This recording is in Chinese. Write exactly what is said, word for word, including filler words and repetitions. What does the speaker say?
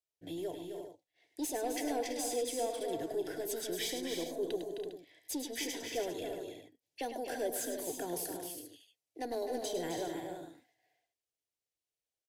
没有。你想要知道这些，就要和你的顾客进行深入的互动，进行市场调研，让顾客亲口告诉你。那么问题来了，